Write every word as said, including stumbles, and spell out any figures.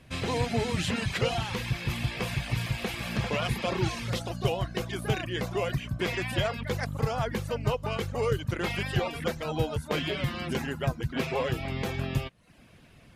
у мужика. Старуха, что в домике за рекой, перед тем, как отправиться на покой, трёх детей заколола своей деревянной клепой.